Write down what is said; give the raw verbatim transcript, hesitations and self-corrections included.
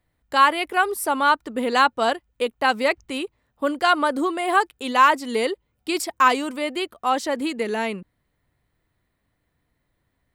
कार्यक्रम समाप्त भेला पर एकटा व्यक्ति हुनका मधुमेहक इलाज लेल किछु आयुर्वेदिक औषधि देलनि।